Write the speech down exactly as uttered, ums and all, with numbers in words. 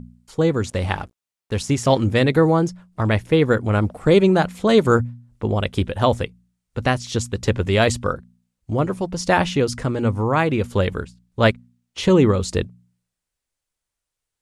flavors they have. Their sea salt and vinegar ones are my favorite when I'm craving that flavor but want to keep it healthy. But that's just the tip of the iceberg. Wonderful pistachios come in a variety of flavors, like chili roasted,